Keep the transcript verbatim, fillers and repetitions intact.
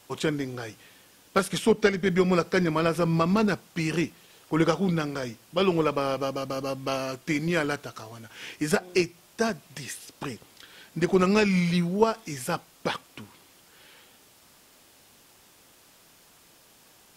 otiande ngai parce que so tali pe biomona kanya malaza mama na péré koleka kuna ngai balongola ba ba ba ba ba teni ala takawana eza état d'esprit ndeko na nga liwa eza partout